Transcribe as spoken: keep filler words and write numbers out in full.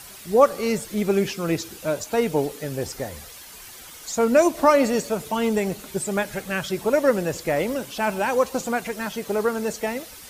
What is evolutionarily st uh, stable in this game? So no prizes for finding the symmetric Nash equilibrium in this game. Shout it out. What's the symmetric Nash equilibrium in this game?